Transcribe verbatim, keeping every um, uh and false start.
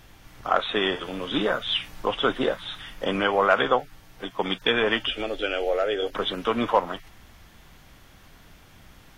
hace unos días, dos, tres días, en Nuevo Laredo, el Comité de Derechos Humanos de Nuevo Laredo presentó un informe